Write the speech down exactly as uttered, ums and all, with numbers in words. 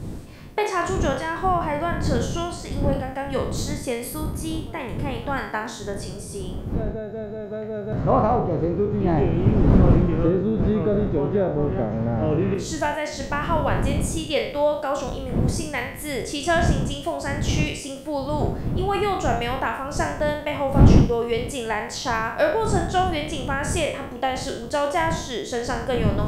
被查出酒驾后还乱扯说是因为刚刚有吃咸酥鸡，带你看一段当时的情形。对对对对对对对。我头有食咸酥鸡呢。咸酥鸡跟你酒驾无同啦。事发在十八号晚间七点多，高雄一名吴姓男子骑车行经凤山区新富路，因为右转没有打方向灯，被后方巡逻员警拦查。而过程中，员警发现他不但是无照驾驶，身上更有浓